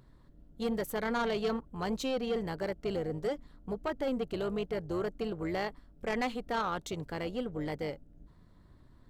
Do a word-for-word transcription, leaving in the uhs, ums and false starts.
இந்த சரணாலயம் மஞ்சேரியல் நகரத்திலிருந்து முப்பத்தைந்து கிலோமீட்டர் தூரத்தில் உள்ள பிரணஹிதா ஆற்றின் கரையில் உள்ளது.